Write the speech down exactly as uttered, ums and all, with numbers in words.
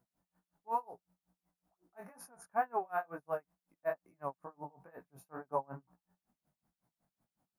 Well, I guess that's kind of why I was like, at, you know, for a little bit, just sort of going,